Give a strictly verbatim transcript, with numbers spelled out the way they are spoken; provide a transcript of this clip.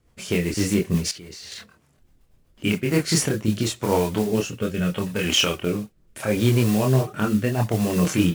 χέρι στις διεθνείς σχέσεις. Η επίτευξη στρατηγικής πρόοδου όσο το δυνατόν περισσότερο θα γίνει μόνο αν δεν απομονωθεί